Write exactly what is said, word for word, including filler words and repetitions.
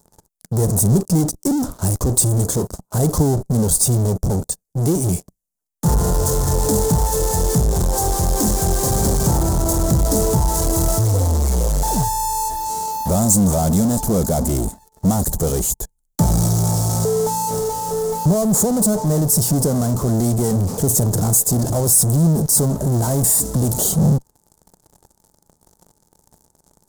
Werden Sie Mitglied im Heiko Thieme Club. heiko Thieme punkt de Börsenradio Network A G. Marktbericht. Morgen Vormittag meldet sich wieder mein Kollege Christian Drastil aus Wien zum Live-Blick.